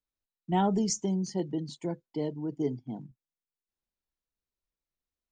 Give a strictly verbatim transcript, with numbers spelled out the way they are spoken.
Now these things had been struck dead within him.